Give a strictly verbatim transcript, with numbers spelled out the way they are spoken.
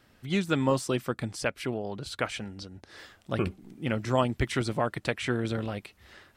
I've used them mostly for conceptual discussions and like, hmm. you know, drawing pictures of architectures or like